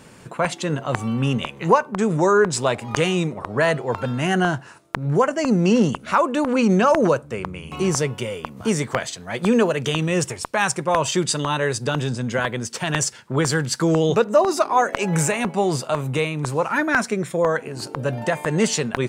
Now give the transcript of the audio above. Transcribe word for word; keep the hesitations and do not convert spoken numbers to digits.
Question of meaning. What do words like game or red or banana, what do they mean? How do we know what they mean? Is a game. Easy question, right? You know what a game is. There's basketball, Chutes and Ladders, Dungeons and Dragons, tennis, Wizard School. But those are examples of games. What I'm asking for is the definition.